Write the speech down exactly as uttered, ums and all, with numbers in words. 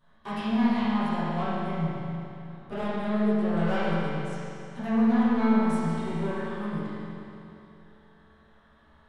I cannot have that one thing, but I know that there are other things, and I will not allow myself to be broken-hearted.